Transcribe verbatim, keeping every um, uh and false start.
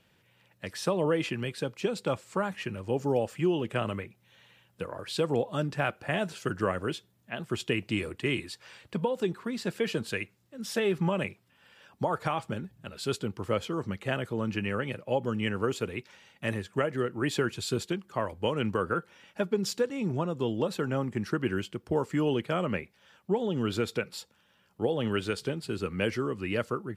Acceleration makes up just a fraction of overall fuel economy. There are several untapped paths for drivers and for state D O Ts to both increase efficiency and save money. Mark Hoffman, an assistant professor of mechanical engineering at Auburn University, and his graduate research assistant, Carl Bonenberger, have been studying one of the lesser-known contributors to poor fuel economy, rolling resistance. Rolling resistance is a measure of the effort required